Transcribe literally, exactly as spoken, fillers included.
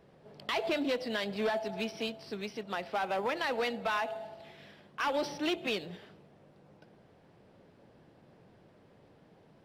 I came here to Nigeria to visit, to visit my father. When I went back, I was sleeping.